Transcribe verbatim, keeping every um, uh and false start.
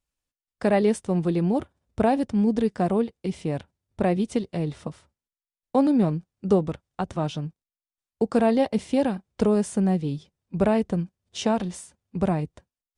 Королевством Валимор правит мудрый король Эфер, правитель эльфов. Он умен, добр, отважен. У короля Эфера трое сыновей – Брайтон, Чарльз, Брайт.